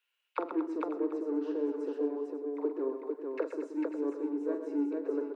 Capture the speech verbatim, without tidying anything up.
А при цьому році залишається в КТО та Всесвітньої організації інтелектуальної